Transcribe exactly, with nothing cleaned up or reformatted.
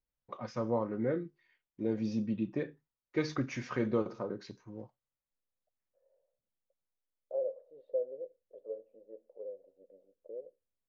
à savoir le même, l'invisibilité, qu'est-ce que tu ferais d'autre avec ce pouvoir? Alors, si jamais je dois utiliser pour l'invisibilité,